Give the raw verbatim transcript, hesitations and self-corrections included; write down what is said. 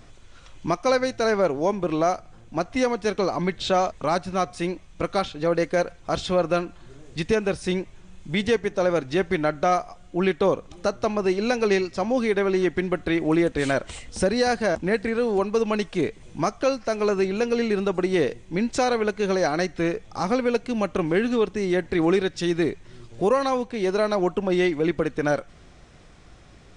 மக்களவைத் தலைவர் ஓம் பிர்லா, மத்திய அமைச்சர்கள் அமித்ஷா, ராஜ்நாத் சிங், பிரகாஷ் ஜவடேகர், ஹர்ஷ்வர்தன், ஜிதேந்தர் சிங், பிஜேபி தலைவர் ஜே பி நட்டா உள்ளிட்டோர் தத்தமது இல்லங்களில் சமூக இடைவெளியை பின்பற்றி ஒளியேற்றினர். சரியாக நேற்றிரவு ஒன்பது மணிக்கு மக்கள் தங்களது இல்லங்களில் இருந்தபடியே மின்சார விளக்குகளை அணைத்து அகல் விளக்கு மற்றும் மெழுகுவர்த்தியை ஏற்றி ஒளிரச் செய்து கொரோனாவுக்கு எதிரான ஒற்றுமையை வெளிப்படுத்தினர்.